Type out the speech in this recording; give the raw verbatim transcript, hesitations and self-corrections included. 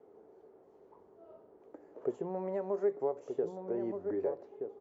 почему у меня мужик вообще стоит, блядь?